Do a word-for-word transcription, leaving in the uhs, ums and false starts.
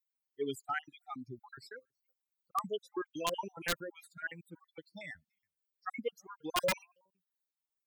it was time to come to worship. Trumpets were blown whenever it was time to move a camp. Trumpets were blown